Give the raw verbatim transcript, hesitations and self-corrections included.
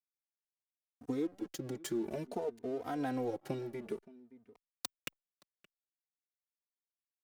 Wɔabutubutu nkɔɔpoo anan wɔ pono bi do.